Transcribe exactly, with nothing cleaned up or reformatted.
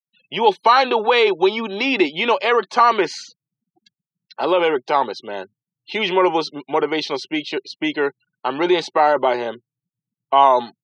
You will find a way when you need it. You know, Eric Thomas. I love Eric Thomas, man. Huge motiv- motivational speaker. Speaker. I'm really inspired by him. Um,